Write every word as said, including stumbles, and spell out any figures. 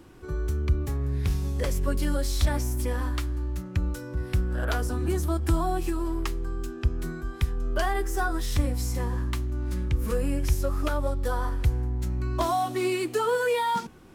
Десь поділось щастя разом із водою, берег залишився, висохла вода. Обійду я